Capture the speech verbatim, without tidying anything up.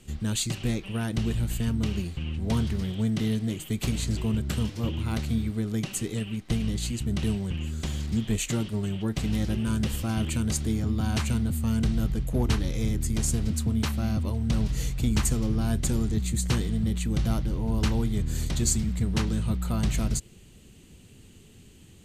Now she's back riding with her family, wondering when their next vacation's gonna come up. How can you relate to everything that she's been doing? You've been struggling, working at a nine to five, trying to stay alive, trying to find another quarter to add to your seven twenty-five. Oh no, can you tell a lie? Tell her that you stunting and that you a doctor or a lawyer, just so you can roll in her car and try to